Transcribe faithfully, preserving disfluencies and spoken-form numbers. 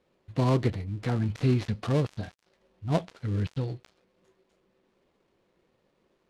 Bargaining guarantees a process, not a result.